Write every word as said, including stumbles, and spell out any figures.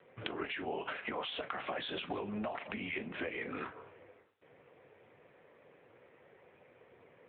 The ritual, your sacrifices will not be in vain.